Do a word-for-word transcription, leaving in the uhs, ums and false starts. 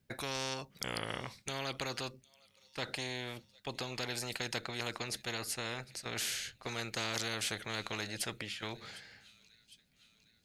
jako, no ale proto taky potom tady vznikají takovéhle konspirace, což komentáře a všechno jako lidi, co píšou,